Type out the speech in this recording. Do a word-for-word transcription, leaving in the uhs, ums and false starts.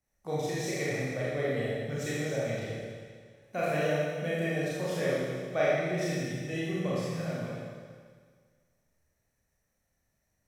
गंसे second hand bike बायनाया मोनसे मोजां आइडिया, नाथाय आं मेन्टेनेन्स खर्सायाव बाइकनि बेसेननि नैगुन बांसिन होनांगोन।